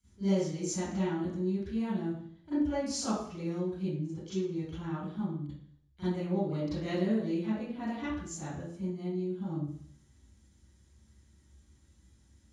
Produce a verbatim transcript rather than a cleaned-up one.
Leslie sat down at the new piano and played softly old hymns that Julia Cloud hummed, and they all went to bed early, having had a happy Sabbath in their new home.